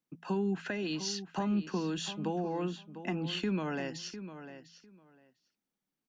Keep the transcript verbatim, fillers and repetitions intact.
Po face, pompous, bold, and humorless.